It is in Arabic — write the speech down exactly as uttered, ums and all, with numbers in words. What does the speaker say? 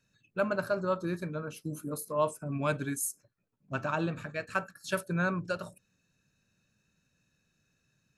لما دخلت بقى ابتديت ان انا اشوف يا اسطى، افهم وادرس واتعلم حاجات، حتى اكتشفت ان انا لما بدات اخد